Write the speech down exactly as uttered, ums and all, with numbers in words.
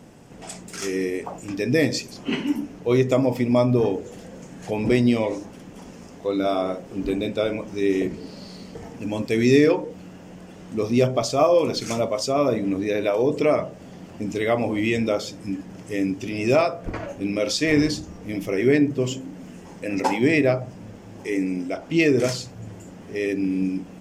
eh, intendencias. Hoy estamos firmando convenio con la intendenta de, de, de Montevideo. Los días pasados, la semana pasada y unos días de la otra, entregamos viviendas en, en Trinidad, en Mercedes, en Fraiventos, en Rivera, en Las Piedras, en